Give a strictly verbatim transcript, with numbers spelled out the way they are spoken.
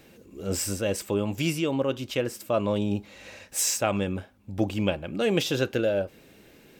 ze swoją wizją rodzicielstwa, no i z samym Boogiemanem. No i myślę, że tyle